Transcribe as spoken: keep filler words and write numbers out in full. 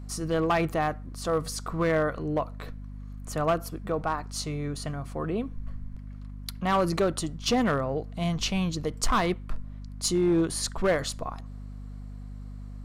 so they like that sort of square look. So let's go back to Cinema four D. Now let's go to General and change the type to Square Spot.